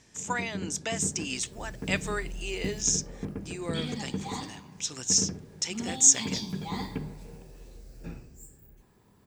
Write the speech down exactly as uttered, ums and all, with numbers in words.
friends, besties, whatever it is, you are thankful for them. So let's take that second.